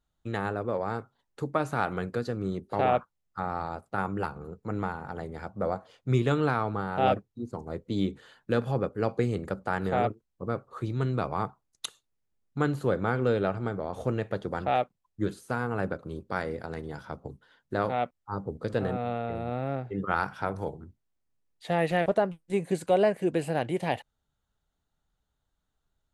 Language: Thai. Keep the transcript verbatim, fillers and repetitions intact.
นะแล้วแบบว่าทุกปราสาทมันก็จะมีประวัติครับอ่าตามหลังมันมาอะไรเงี้ยครับแบบว่ามีเรื่องราวมาร้อยปีครับสองร้อยปีแล้วพอแบบเราไปเห็นกับตาเนื้อเราครับก็แบบเฮ้ยมันแบบว่ามันสวยมากเลยแล้วทำไมแบบว่าคนในปัจจุบันครับหยุดสร้างอะไรแบบนี้ไปอะไรเงี้ยครับผมแล้วครับอ่าผมก็จะอ่แนะนำเป็นาเอ็นบระครับผมใช่ใช่เพราะตามจริงคือสกอตแลนด์คือเป็นสถานที่ถ่าย